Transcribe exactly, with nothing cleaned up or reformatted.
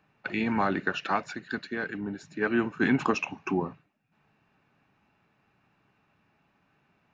Ehemaliger Staatssekretär im Ministerium für Infrastruktur.